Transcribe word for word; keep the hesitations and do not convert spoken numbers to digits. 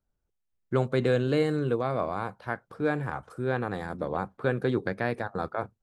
ลงไปเดินเล่นหรือว่าแบบว่าทักเพื่อนหาเพื่อนอะไรครับแบบว่าเพื่อนก็อยู่ใกล้ๆกันแล้วก็